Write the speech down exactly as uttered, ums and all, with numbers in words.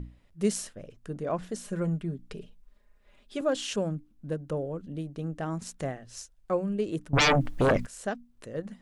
this way to the officer on duty. He was shown the door leading downstairs, only it won't be accepted